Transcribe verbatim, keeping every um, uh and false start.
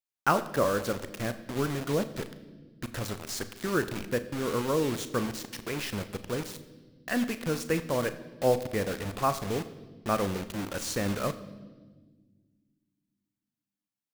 Outguards of the camp were neglected because of the security that here arose from the situation of the place, and because they thought it altogether impossible not only to ascend up,